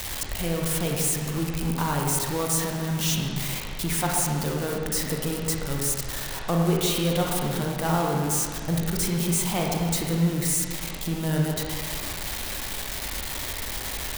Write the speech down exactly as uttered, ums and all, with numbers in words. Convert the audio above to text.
Pale face and weeping eyes towards her mansion, he fastened a rope to the gate-post, on which he had often hung garlands, and putting his head into the noose, he murmured,